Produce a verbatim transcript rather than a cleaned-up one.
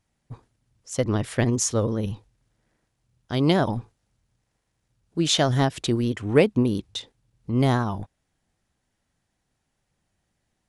said my friend slowly. I know. We shall have to eat red meat now.